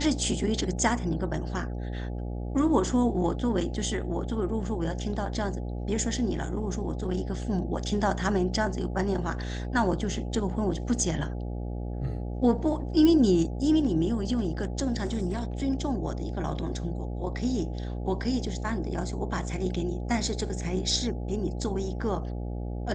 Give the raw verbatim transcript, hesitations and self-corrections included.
是取决于这个家庭的一个文化。如果说我作为就是我作为，如果说我要听到这样子，别说是你了，如果说我作为一个父母，我听到他们这样子一个观念的话，那我就是这个婚我就不结了。我不，因为你因为你没有用一个正常，就是你要尊重我的一个劳动成果，我可以我可以就是答你的要求，我把彩礼给你，但是这个彩礼是给你作为一个